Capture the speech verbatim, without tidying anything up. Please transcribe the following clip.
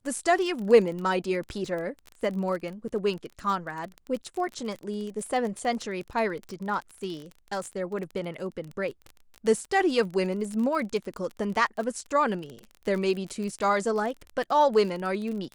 The study of women, my dear Peter, said Morgan with a wink at Conrad, which fortunately the seventh century pirate did not see, else there would have been an open break. The study of women is more difficult than that of astronomy. There may be two stars alike, but all women are unique.